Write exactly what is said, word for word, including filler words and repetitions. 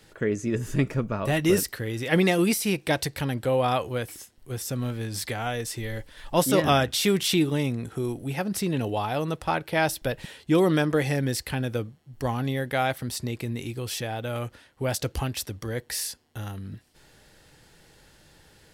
crazy to think about. That but. is crazy. I mean, at least he got to kind of go out with with some of his guys here. Also, yeah. uh, Qiu Qiling, who we haven't seen in a while in the podcast, but you'll remember him as kind of the brawnier guy from Snake and the Eagle's Shadow who has to punch the bricks. Um,